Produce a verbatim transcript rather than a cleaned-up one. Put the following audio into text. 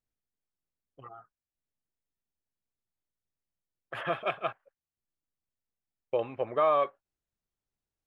ผมผมก็